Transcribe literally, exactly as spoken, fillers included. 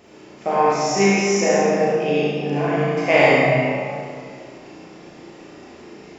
from six, seven, eight, nine, ten.